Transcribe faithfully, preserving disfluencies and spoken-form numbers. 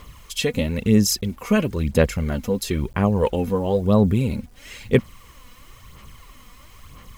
chicken is incredibly detrimental to our overall well-being. It